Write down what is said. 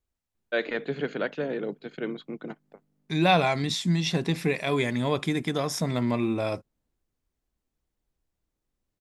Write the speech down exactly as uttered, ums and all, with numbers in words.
هي بتفرق في الاكل؟ يعني لو بتفرق بس ممكن احطها. لا لا، مش مش هتفرق قوي يعني، هو كده كده اصلا لما